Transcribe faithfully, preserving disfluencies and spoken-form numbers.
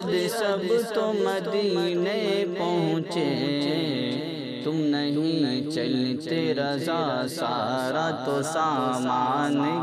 सब तो मदीने पहुँचे, तुम नहीं चलते रज़ा, सारा तो सामान